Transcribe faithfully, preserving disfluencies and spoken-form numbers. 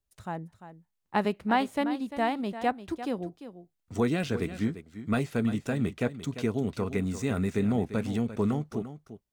avec My Family Time et Cap Touquero. Voyage avec Vue, My Family Time et Cap Touquero ont organisé un événement au pavillon Ponant pour